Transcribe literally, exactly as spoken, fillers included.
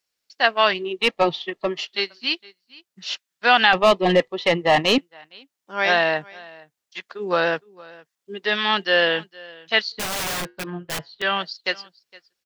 juste avoir une idée parce que, comme je te dis, je peux en avoir dans les prochaines années. Oui. Euh, euh, du coup, euh, je me demande euh, quelle serait la recommandation, quelle